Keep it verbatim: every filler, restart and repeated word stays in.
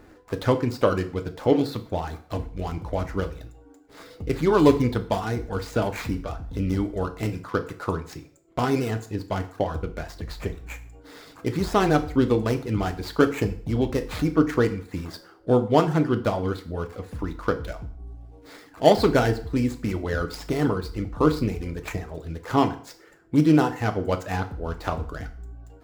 The token started with a total supply of one quadrillion. If you are looking to buy or sell Shiba in new or any cryptocurrency, Binance is by far the best exchange. If you sign up through the link in my description, you will get cheaper trading fees or one hundred dollars worth of free crypto. Also guys, please be aware of scammers impersonating the channel in the comments. We do not have a WhatsApp or a Telegram.